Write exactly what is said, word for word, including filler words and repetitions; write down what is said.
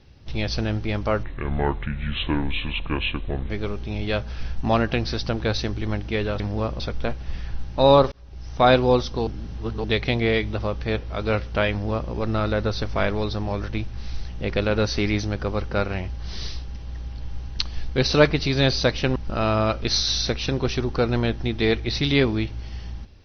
S N M P am part M R T G services कैसे configure होती हैं या मॉनिटरिंग सिस्टम कैसे इंप्लीमेंट किया जा हुआ सकता है और फायरवॉल्स को देखेंगे एक दफ़ा फिर अगर टाइम हुआ, वरना अलहदा से फायरवॉल्स हम ऑलरेडी एक अलहदा सीरीज में कवर कर रहे हैं। तो इस तरह की चीज़ें इस सेक्शन इस सेक्शन को शुरू करने में इतनी देर इसीलिए हुई